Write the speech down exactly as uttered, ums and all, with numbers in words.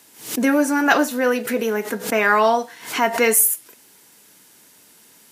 There was one that was really pretty, like the barrel had this